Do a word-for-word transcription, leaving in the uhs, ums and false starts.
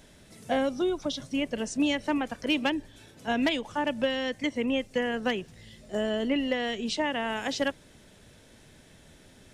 ضيوف والشخصيات الرسمية ثم تقريبا ما يقارب ثلاثمائة ضيف. للإشارة أشرف